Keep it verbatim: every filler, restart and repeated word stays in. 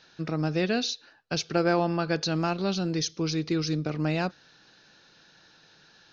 ramaderes es preveu emmagatzemar-les en dispositius impermeables